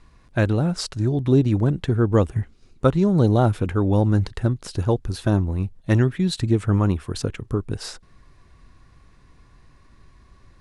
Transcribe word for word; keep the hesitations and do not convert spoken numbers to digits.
At last the old lady went to her brother, but he only laughed at her well-meant attempts to help his family and refused to give her money for such a purpose.